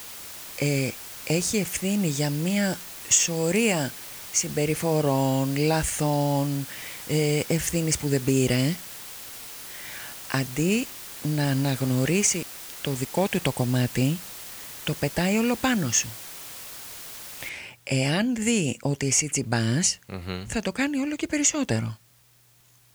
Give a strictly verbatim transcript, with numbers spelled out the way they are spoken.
ε, έχει ευθύνη για μία σωρία συμπεριφορών, λαθών, ε, ευθύνης που δεν πήρε, αντί να αναγνωρίσει το δικό του το κομμάτι, το πετάει όλο πάνω σου. Εάν δει ότι εσύ τσιμπάς, mm-hmm. θα το κάνει όλο και περισσότερο.